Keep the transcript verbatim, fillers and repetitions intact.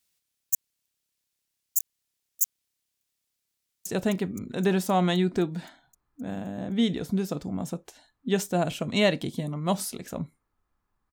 Jag tänker det du sa med YouTube-videos som du sa, Thomas, att just det här som Erik gick igenom med oss liksom.